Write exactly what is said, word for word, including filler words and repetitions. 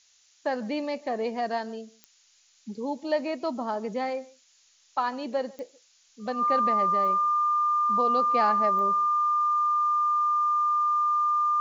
सर्दी में करे हैरानी, धूप लगे तो भाग जाए, पानी बरस बनकर बह जाए। बोलो क्या है वो।